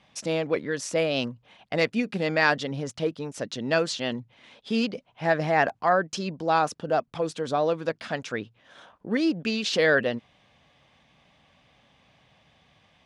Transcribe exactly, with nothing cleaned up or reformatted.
understand what you're saying. And if you can imagine his taking such a notion, he'd have had R T Bloss put up posters all over the country. Read B. Sheridan.